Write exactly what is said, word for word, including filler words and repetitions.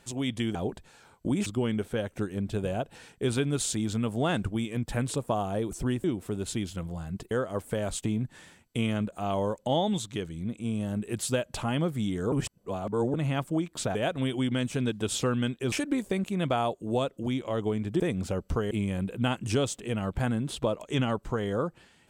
As we do that, we are going to factor into that is in the season of Lent. We intensify three two for the season of Lent, our fasting and our almsgiving, and it's that time of year. We're one and a half weeks at that, and we, we mentioned that discernment is should be thinking about what we are going to do. Things, our prayer, and not just in our penance, but in our prayer,